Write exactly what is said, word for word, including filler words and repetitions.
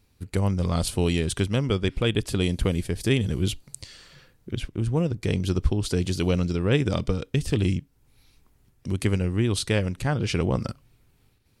gone the last four years. Because remember, they played Italy in twenty fifteen, and it was it was it was one of the games of the pool stages that went under the radar. But Italy were given a real scare, and Canada should have won that.